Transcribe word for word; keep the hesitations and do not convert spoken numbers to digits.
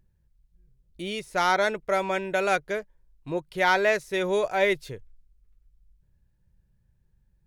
ई सारन प्रमण्डलक मुख्यालय सेहो अछि।